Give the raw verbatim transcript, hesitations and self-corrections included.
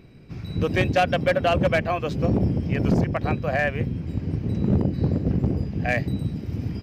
दो तीन चार डब्बे तो डाल के बैठा हूँ दोस्तों। ये दूसरी पठान तो है अभी है।